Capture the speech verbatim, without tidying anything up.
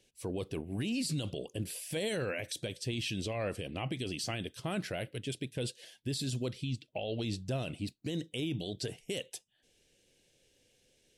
for what the reasonable and fair expectations are of him, not because he signed a contract, but just because this is what he's always done. He's been able to hit.